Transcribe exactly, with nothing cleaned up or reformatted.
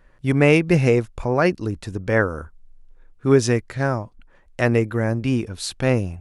You may behave politely to the bearer, who is a count and a grandee of Spain,